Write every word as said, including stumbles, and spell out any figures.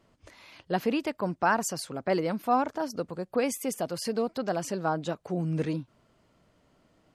La ferita è comparsa sulla pelle di Amfortas dopo che questi è stato sedotto dalla selvaggia Kundry.